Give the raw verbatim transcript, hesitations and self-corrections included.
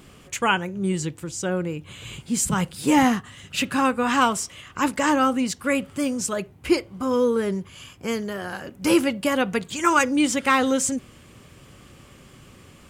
electronic music for Sony. He's like, yeah, Chicago House, I've got all these great things like Pitbull and and uh, David Guetta, but you know what music I listen to?